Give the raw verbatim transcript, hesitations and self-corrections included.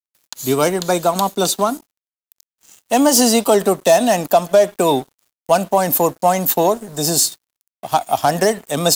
divided by gamma plus one. Ms is equal to ten, and compared to one point four point four, this is one hundred, Ms